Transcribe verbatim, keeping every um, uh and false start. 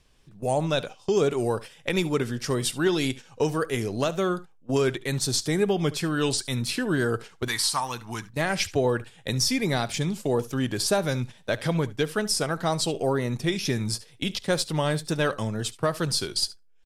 walnut hood, or any wood of your choice really, over a leather, wood, and sustainable materials interior with a solid wood dashboard and seating options for three to seven that come with different center console orientations, each customized to their owner's preferences.